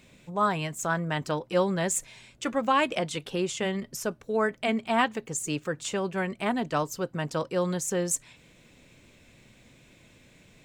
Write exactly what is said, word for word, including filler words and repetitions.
Alliance on Mental Illness to provide education, support, and advocacy for children and adults with mental illnesses